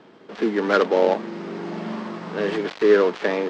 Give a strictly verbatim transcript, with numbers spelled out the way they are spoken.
through your metaball. And as you can see, it'll change